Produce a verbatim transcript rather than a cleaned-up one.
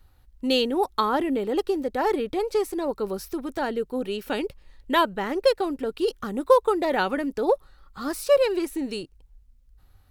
నేను ఆరు నెలల కిందట రిటర్న్ చేసిన ఒక వస్తువు తాలూకు రీఫండ్ నా బ్యాంక్ ఎకౌంటులోకి అనుకోకుండా రావడంతో ఆశ్చర్యం వేసింది.